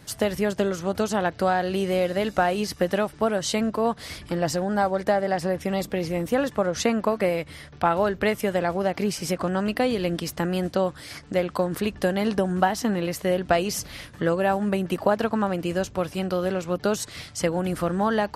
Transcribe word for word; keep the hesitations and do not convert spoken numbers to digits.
Dos tercios de los votos al actual líder del país, Petro Poroshenko, en la segunda vuelta de las elecciones presidenciales. Poroshenko, que pagó el precio de la aguda crisis económica y el enquistamiento del conflicto en el Donbass, en el este del país, logra un veinticuatro coma veintidós por ciento de los votos, según informó la